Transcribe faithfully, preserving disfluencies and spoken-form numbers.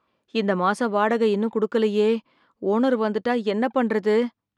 இந்த மாசம் வாடகை இன்னும் குடுக்கலையே, ஓனர் வந்துட்டா என்ன பண்றது?